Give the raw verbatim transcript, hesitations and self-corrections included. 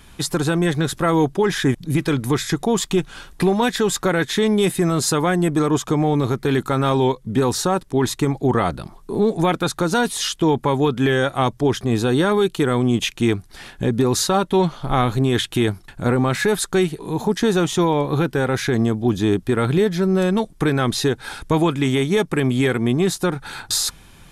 Міністр замежных справаў Польшы Вітальд Вашчыкоўскі тлумачыў скарачэнне фінансавання беларускамоўнага тэлеканалу «Белсат» польскім урадам. Ну, варта сказаць, што паводле апошняй заявы кіраўнічкі «Белсату» Агнешкі Рымашэвскай, хутчэй за ўсё гэтае рашэнне будзе перагледжанае. Ну, прынамсі, паводле яе прэм'ер-міністр